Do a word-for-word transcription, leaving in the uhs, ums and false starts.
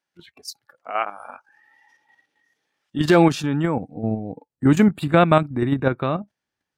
그러셨겠습니까? 아, 이장호 씨는요, 어, 요즘 비가 막 내리다가